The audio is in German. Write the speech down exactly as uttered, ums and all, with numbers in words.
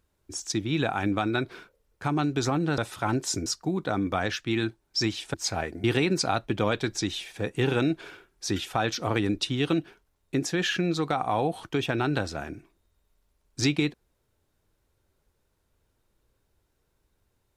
ins Zivile einwandern, kann man besonders Franzens gut am Beispiel sich verzeigen. Die Redensart bedeutet sich verirren, sich falsch orientieren, inzwischen sogar auch durcheinander sein. Sie geht